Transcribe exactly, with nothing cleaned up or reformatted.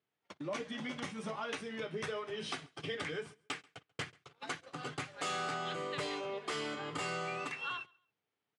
Leute, die mindestens so alt sind wie der Peter und ich, kennen das.